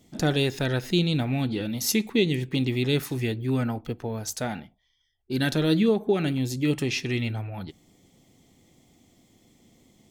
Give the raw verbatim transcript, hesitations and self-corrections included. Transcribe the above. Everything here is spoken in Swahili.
Tarehe thelathini na moja ni siku yenye vipindi virefu vya jua na upepo wa wastani. Inatarajiwa kuwa na nyuzi joto ishirini na moja.